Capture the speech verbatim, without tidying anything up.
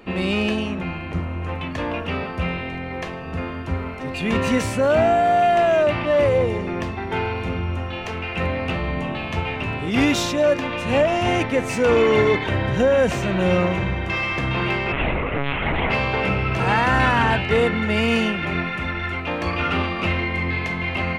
mean to treat you so bad. You shouldn't take it so personal. I didn't mean